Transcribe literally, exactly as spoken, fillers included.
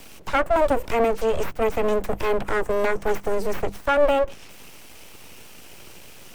Department of Energy is presenting to end all the Northwest Research funding.